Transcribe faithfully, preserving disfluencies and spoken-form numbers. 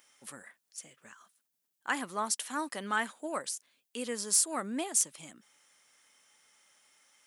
over, said Ralph. I have lost Falcon, my horse. It is a sore mess of him.